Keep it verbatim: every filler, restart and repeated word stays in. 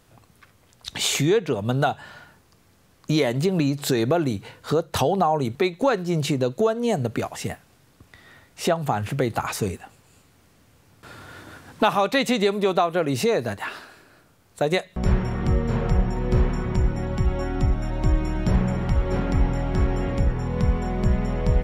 学者们的眼睛里、嘴巴里和头脑里被灌进去的观念的表现，相反是被打碎的。那好，这期节目就到这里，谢谢大家，再见。